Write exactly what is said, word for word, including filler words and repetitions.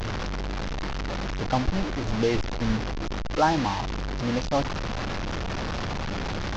The company is based in Plymouth, Minnesota.